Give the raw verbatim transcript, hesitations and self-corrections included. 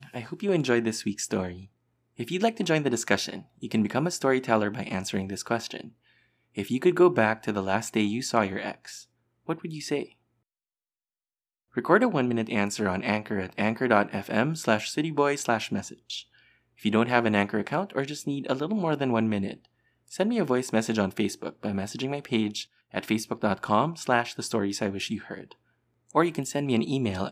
I hope you enjoyed this week's story. If you'd like to join the discussion, you can become a storyteller by answering this question. If you could go back to the last day you saw your ex, what would you say? Record a one-minute answer on Anchor at anchor.fm slash cityboy slash message. If you don't have an Anchor account or just need a little more than one minute, send me a voice message on Facebook by messaging my page at facebook.com slash the stories I wish you heard. Or you can send me an email